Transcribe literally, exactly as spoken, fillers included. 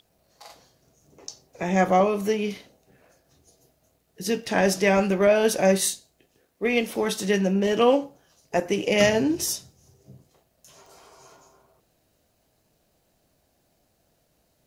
I have all of the zip ties down the rows. I reinforced it in the middle at the ends.